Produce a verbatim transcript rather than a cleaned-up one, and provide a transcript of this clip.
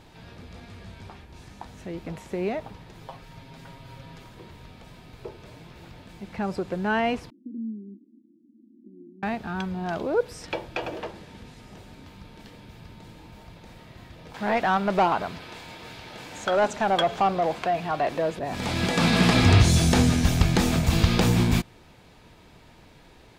So you can see it. It comes with a nice, right on the, whoops, right on the bottom. So that's kind of a fun little thing how that does that.